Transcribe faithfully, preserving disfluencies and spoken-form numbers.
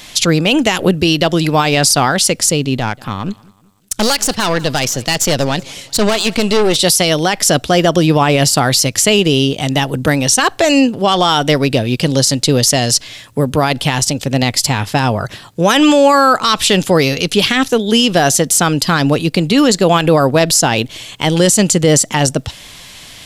streaming, that would be W Y S R six eighty dot com. Alexa-powered devices, that's the other one. So what you can do is just say, Alexa, play W Y S R six eighty, and that would bring us up, and voila, there we go. You can listen to us as we're broadcasting for the next half hour. One more option for you. If you have to leave us at some time, what you can do is go onto our website and listen to this as the